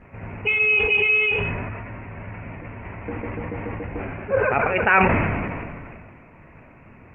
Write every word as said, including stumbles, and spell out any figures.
Kapag itam